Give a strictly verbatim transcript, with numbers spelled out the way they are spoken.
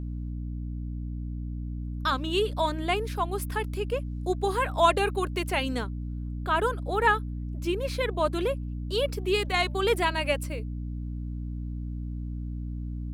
আমি এই অনলাইন সংস্থার থেকে উপহার অর্ডার করতে চাই না কারণ ওরা জিনিসের বদলে ইঁট দিয়ে দেয় বলে জানা গেছে।